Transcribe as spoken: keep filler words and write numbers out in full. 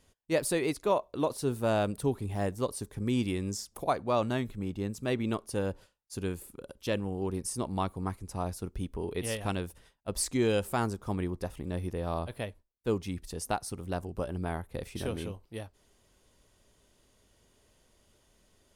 Yeah, so it's got lots of um, talking heads, lots of comedians, quite well-known comedians, maybe not to sort of general audience. It's not Michael McIntyre sort of people. It's yeah, yeah. kind of obscure. Fans of comedy will definitely know who they are. Okay. Phil Jupitus, that sort of level, but in America, if you know sure, what I mean. Sure, sure, yeah.